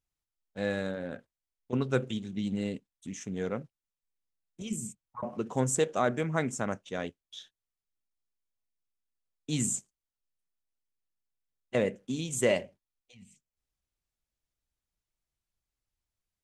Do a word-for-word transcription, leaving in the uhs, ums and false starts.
Ee, Bunu da bildiğini düşünüyorum. İz adlı konsept albüm hangi sanatçıya aittir? İz. Evet, İz. İz.